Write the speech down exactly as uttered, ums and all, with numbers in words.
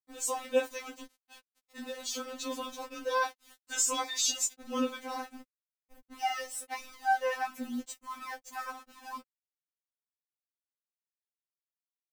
The song that they would do, and the instrumentals on top of that. The song is just one of a kind. Yes, and you know that after each one of time, you know.